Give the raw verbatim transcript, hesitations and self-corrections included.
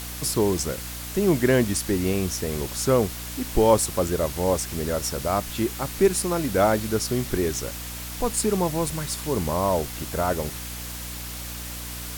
Souza. Tenho grande experiência em locução e posso fazer a voz que melhor se adapte à personalidade da sua empresa. Pode ser uma voz mais formal, que traga um